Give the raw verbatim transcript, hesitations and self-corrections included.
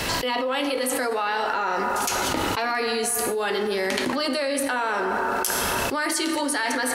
And I've been wanting to get this for a while. Um, I've already used one in here. I believe there's um, one or two full-size mascara